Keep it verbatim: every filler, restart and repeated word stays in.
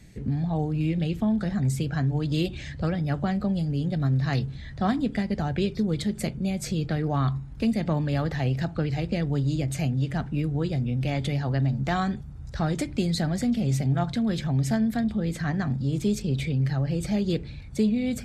五號與美方舉行視頻會議，討論有關供應鏈嘅問題。台灣業界嘅代表亦都會出席呢一次對話。經濟部未有提及具體嘅會議日程以及與會人員嘅最後嘅名單。台積電上個星期承諾將會重新分配產能，以支持全球汽車業。至於